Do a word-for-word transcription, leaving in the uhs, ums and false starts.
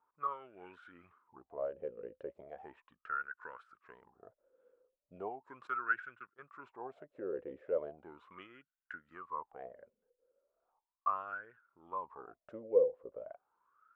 "No, Wolsey," replied Henry, taking a hasty turn across the chamber. "No considerations of interest or security shall induce me to give up Anne. I love her too well for that.